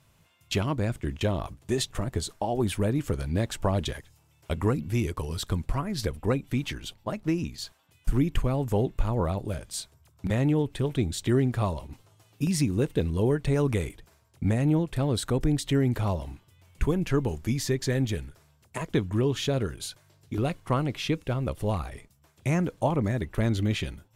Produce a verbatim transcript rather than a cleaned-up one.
Job after job, this truck is always ready for the next project. A great vehicle is comprised of great features like these: three twelve volt power outlets, manual tilting steering column, easy lift and lower tailgate, manual telescoping steering column, twin turbo V six engine, active grille shutters, electronic shift on the fly, and automatic transmission.